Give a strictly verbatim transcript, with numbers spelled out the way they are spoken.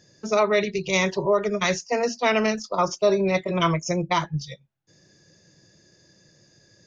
already began to organize tennis tournaments while studying economics in Göttingen.